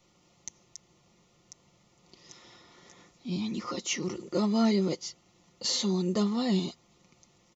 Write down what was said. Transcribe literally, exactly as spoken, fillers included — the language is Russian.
Я не хочу разговаривать. Сон, давай.